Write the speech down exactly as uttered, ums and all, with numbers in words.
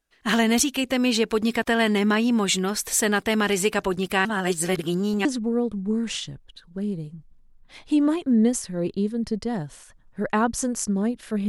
Ale neříkejte mi, že podnikatelé nemají možnost se na téma rizika podnikání zvednění. His world worshipped waiting. He might miss her even to death. Her absence might for him